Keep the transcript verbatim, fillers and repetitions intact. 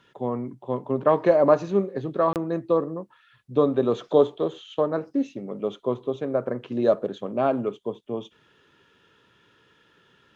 con, con, con un trabajo que además es un, es un trabajo en un entorno donde los costos son altísimos, los costos en la tranquilidad personal, los costos